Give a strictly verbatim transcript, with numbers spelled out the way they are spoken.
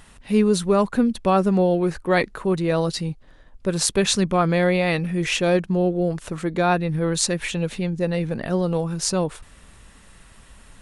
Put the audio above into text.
He was welcomed by them all with great cordiality, but especially by Marianne, who showed more warmth of regard in her reception of him than even Eleanor herself.